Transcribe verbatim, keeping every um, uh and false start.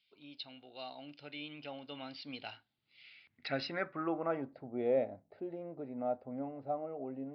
이 정보가 엉터리인 경우도 많습니다. 자신의 블로그나 유튜브에 틀린 글이나 동영상을 올리는